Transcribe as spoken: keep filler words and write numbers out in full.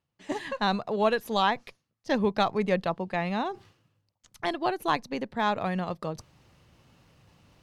um, what it's like to hook up with your doppelganger, and what it's like to be the proud owner of God's